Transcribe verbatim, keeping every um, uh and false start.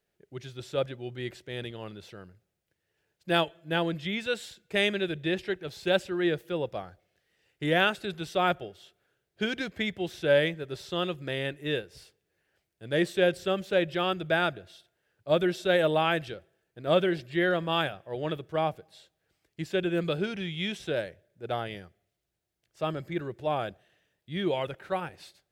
which is the subject we'll be expanding on in this sermon. Now, now when Jesus came into the district of Caesarea Philippi, he asked his disciples, "Who do people say that the Son of Man is?" And they said, "Some say John the Baptist, others say Elijah, and others Jeremiah or one of the prophets." He said to them, "But who do you say that I am?" Simon Peter replied, "You are the Christ,